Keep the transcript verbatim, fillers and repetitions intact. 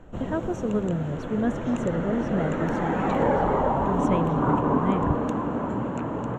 To help us a little in this, we must consider what is meant by certain terms for the same individual name.